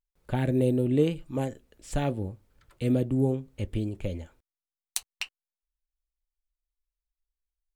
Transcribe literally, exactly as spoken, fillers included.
Kar neno lee ma Tsavo ema duong' e piny Kenya.